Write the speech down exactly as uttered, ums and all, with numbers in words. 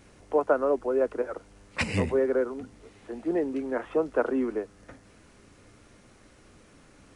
posta no lo podía creer, no podía creer, sentí una indignación terrible.